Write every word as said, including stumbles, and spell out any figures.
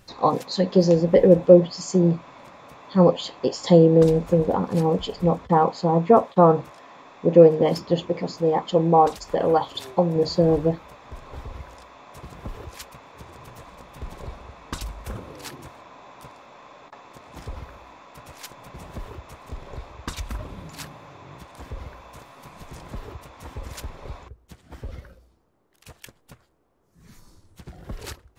on, so it gives us a bit of a boost to see how much it's taming and things like that, and how much it's knocked out. So I've dropped on we're doing this just because of the actual mods that are left on the server.